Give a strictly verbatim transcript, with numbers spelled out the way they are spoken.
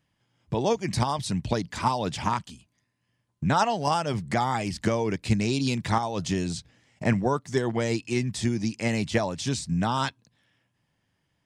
But Logan Thompson played college hockey. Not a lot of guys go to Canadian colleges and work their way into the N H L. It's just not